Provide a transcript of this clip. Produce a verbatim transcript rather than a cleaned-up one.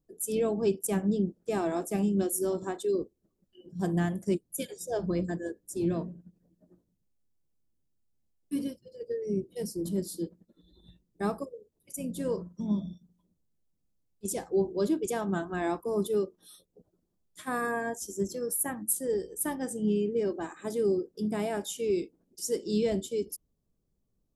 肌肉会僵硬掉，然后僵硬了之后，他就嗯很难可以建设回他的肌肉。对对对对对，确实确实。然后过后最近就嗯比较我我就比较忙嘛，然后过后就他其实就上次上个星期六吧，他就应该要去就是医院去